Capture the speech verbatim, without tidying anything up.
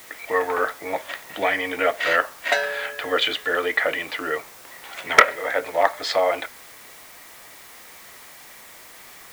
where we're lining it up there to where it's just barely cutting through. And then we're going to go ahead and lock the saw into